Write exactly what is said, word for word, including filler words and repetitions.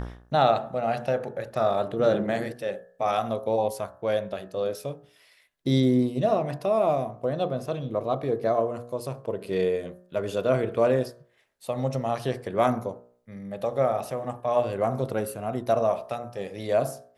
Nada, bueno, a esta, epo- esta altura del mes, viste, pagando cosas, cuentas y todo eso. Y nada, me estaba poniendo a pensar en lo rápido que hago algunas cosas porque las billeteras virtuales son mucho más ágiles que el banco. Me toca hacer unos pagos del banco tradicional y tarda bastantes días.